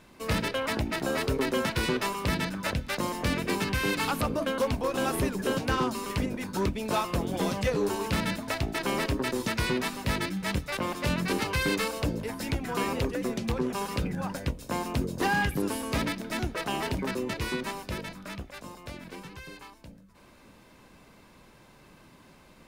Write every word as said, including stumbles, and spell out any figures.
Asapa kombor masil kuna bin bi burbinga kamoje o. Efini morene je mboni kwa. Jesus.